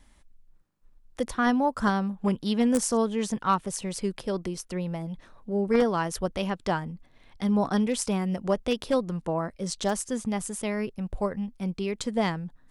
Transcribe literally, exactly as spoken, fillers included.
The time will come when even the soldiers and officers who killed these three men will realize what they have done, and will understand that what they killed them for is just as necessary, important, and dear to them